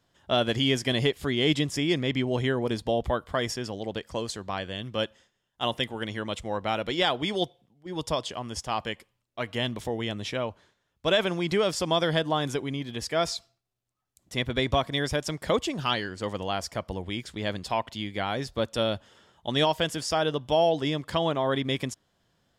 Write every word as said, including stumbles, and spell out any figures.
uh, that he is going to hit free agency, and maybe we'll hear what his ballpark price is a little bit closer by then, but I don't think we're going to hear much more about it. But yeah, we will we will touch on this topic again before we end the show. But Evan, we do have some other headlines that we need to discuss. Tampa Bay Buccaneers had some coaching hires over the last couple of weeks. We haven't talked to you guys, but uh, on the offensive side of the ball, Liam Cohen already making